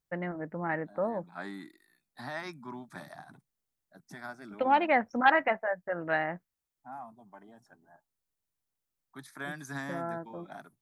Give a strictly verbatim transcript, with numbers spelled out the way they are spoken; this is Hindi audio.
बने होंगे तुम्हारे तो। अरे भाई, है एक ग्रुप है यार, अच्छे खासे लोग तुम्हारी हैं। कैसा तुम्हारा कैसा चल रहा है? हाँ मतलब बढ़िया चल रहा है। कुछ फ्रेंड्स हैं, अच्छा देखो तो यार,